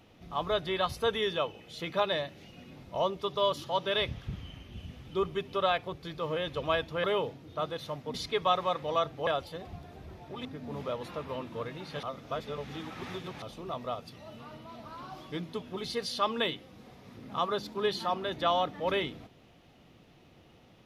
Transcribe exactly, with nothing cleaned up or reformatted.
আমরা যে রাস্তা দিয়ে যাব সেখানে অন্তত শদেরেক দুর্বৃত্তরা একত্রিত হয়ে জমায়েত হয়েও তাদের সম্পর্কে বারবার বলার পরে আছে পুলিশকে কোনো ব্যবস্থা গ্রহণ করেনি। আসুন আমরা আছি, কিন্তু পুলিশের সামনেই আমরা স্কুলের সামনে যাওয়ার পরেই